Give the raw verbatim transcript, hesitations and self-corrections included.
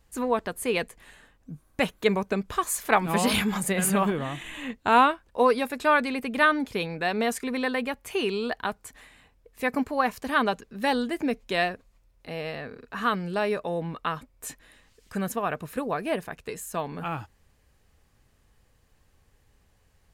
svårt att se ett bäckenbottenpass framför ja, sig om man säger så. Hur, ja, och jag förklarade ju lite grann kring det, men jag skulle vilja lägga till att, för jag kom på efterhand att väldigt mycket eh, handlar ju om att kunna svara på frågor faktiskt som... Ah.